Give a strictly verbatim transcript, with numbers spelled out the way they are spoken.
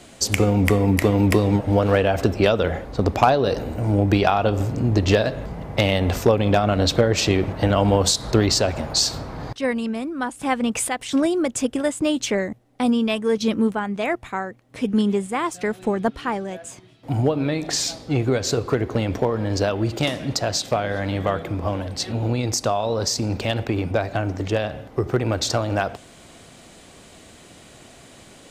Boom, boom, boom, boom, one right after the other. So the pilot will be out of the jet and floating down on his parachute in almost three seconds. Journeymen must have an exceptionally meticulous nature. Any negligent move on their part could mean disaster for the pilot. What makes egress so critically important is that we can't test fire any of our components. When we install a seating canopy back onto the jet, we're pretty much telling that